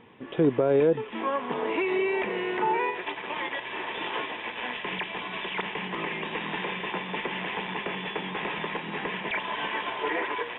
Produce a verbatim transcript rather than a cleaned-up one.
Too bad.